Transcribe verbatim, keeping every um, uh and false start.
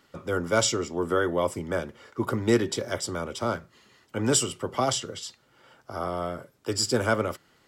Their investors were very wealthy men who committed to X amount of time. And this was preposterous. Uh, they just didn't have enough